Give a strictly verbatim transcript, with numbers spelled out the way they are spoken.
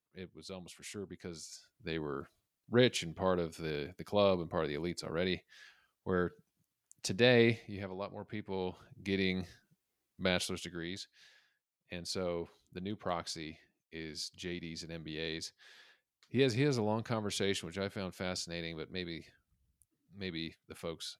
it was almost for sure because they were rich and part of the, the club and part of the elites already. Where today you have a lot more people getting bachelor's degrees. And so the new proxy is J Ds and M B As. He has he has a long conversation, which I found fascinating, but maybe maybe the folks